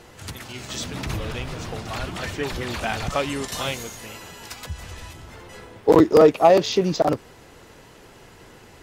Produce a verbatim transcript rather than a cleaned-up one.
and you've just been floating this whole time. I feel really bad. I thought you were playing with me. Or, like, I have shitty sound effects.